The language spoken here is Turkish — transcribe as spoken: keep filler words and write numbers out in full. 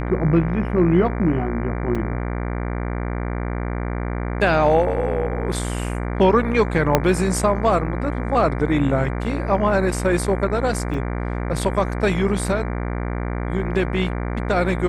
Şu obezite sorunu yok mu yani Japonya'da? Ya o sorun yok yani, obez insan var mıdır? Vardır illaki, ama hani sayısı o kadar az ki. Ya sokakta yürüsen günde bir, bir tane